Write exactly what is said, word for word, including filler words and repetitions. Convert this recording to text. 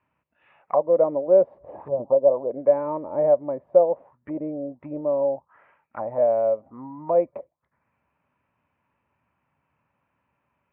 I'll go down the list since I got it written down. I have myself beating Demo. I have Mike